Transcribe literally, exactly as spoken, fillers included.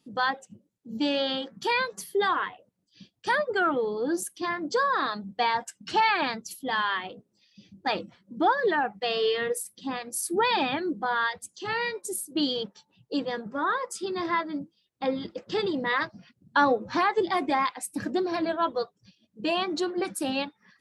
but they can't fly. Kangaroos can jump but can't fly. Like polar bears can swim but can't speak. إذا but هنا هذه الكلمة أو هذه الأداة استخدمها لربط بين جملتين